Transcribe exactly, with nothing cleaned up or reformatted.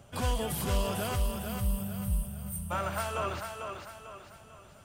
افتادم من حلال